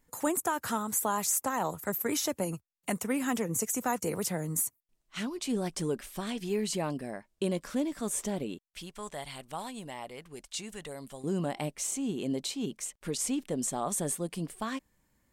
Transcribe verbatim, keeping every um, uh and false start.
Quince.com slash style for free shipping and three sixty-five day returns. How would you like to look five years younger? In a clinical study, people that had volume added with Juvederm Voluma X C in the cheeks perceived themselves as looking five...